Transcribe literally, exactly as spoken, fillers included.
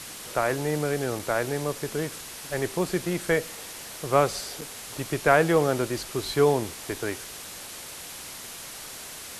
Teilnehmerinnen und Teilnehmer betrifft, eine positive, was die Beteiligung an der Diskussion betrifft.